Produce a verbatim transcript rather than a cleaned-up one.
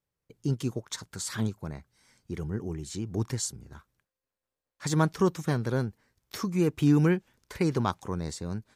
인기곡 차트 상위권에 이름을 올리지 못했습니다. 하지만 트로트 팬들은 특유의 비음을 트레이드마크로 내세운